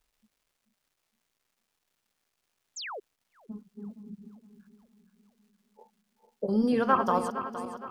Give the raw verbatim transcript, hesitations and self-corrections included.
언니 이러다가 나중에